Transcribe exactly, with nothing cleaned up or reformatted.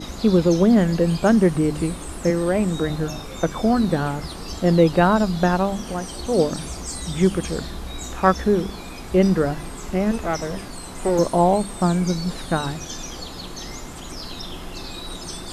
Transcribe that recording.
He was a wind and thunder deity, a rain-bringer, a corn god, and a god of battle like Thor, Jupiter, Tarku, Indra, and others, who were all sons of the sky.